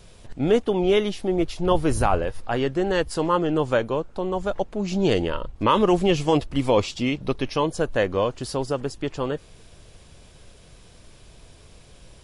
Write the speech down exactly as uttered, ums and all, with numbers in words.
My tu mieliśmy mieć nowy zalew, a jedyne co mamy nowego to nowe opóźnienia. Mam również wątpliwości dotyczące tego, czy są zabezpieczone